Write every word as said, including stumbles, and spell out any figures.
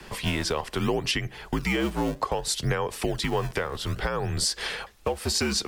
years after launching, with the overall cost now at forty-one thousand pounds. Officers